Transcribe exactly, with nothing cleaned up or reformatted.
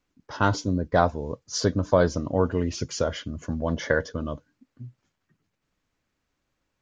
Passing the gavel signifies an orderly succession from one chair to another.